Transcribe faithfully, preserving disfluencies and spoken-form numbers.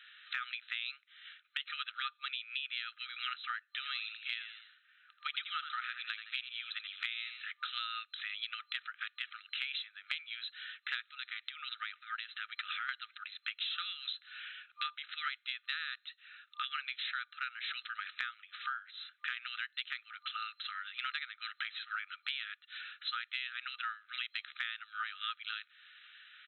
founding thing, because Rock Money Media, what we want to start doing is we do want to start having like venues and events and clubs and, you know, different at different locations and venues, because I feel like I do know the right artists that we can hire them for these big shows. But before I did that, I want to make sure I put on a show for my family first. I know they can't go to clubs or, you know, they're going to go to places where they're going to be at. So I did. I know they're a really big fan of Mariah Avila.